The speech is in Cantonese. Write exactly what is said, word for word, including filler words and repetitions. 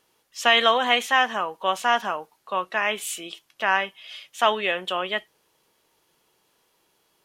細佬喺沙頭角沙頭角街市街收養左一